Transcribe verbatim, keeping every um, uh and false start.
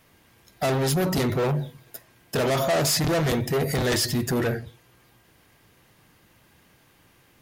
Al mismo tiempo, trabaja asiduamente en la escritura.